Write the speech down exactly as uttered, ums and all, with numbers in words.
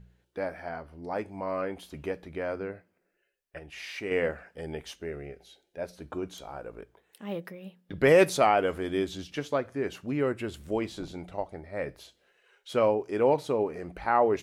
that have like minds to get together and share an experience. That's the good side of it. I agree. The bad side of it is, is just like this. We are just voices and talking heads. So it also empowers